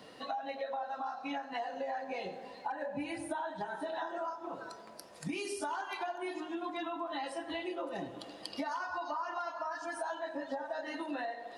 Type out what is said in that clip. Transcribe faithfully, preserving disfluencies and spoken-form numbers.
लाने के बाद हम आपके यहाँ नहर ले आएंगे। अरे बीस साल झांसे में आ रहे हो आप लोग, बीस साल निकाल दिए जुलूं के लोगों ने, ऐसे ट्रेनिंग हो गए कि आपको बार बार पांचवें साल में फिर झांसा दे दूं मैं।